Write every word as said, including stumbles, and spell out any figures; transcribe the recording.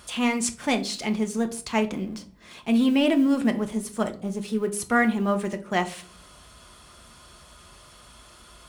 hands clenched and his lips tightened, and he made a movement with his foot as if he would spurn him over the cliff.